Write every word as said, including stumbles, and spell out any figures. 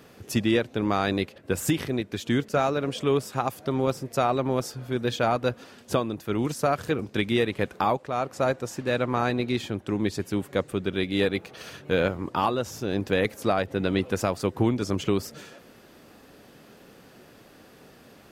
Sie sind der Meinung, dass sicher nicht der Steuerzahler am Schluss haften muss und zahlen muss für den Schaden, sondern die Verursacher. Und die Regierung hat auch klar gesagt, dass sie dieser Meinung ist. Und darum ist jetzt die Aufgabe von der Regierung, äh, alles in den Weg zu leiten, damit das auch so kommt, dass am Schluss